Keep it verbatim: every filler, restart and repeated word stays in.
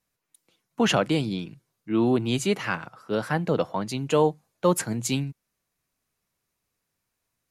不少电影，如尼基塔和憨豆的黄金周，都曾经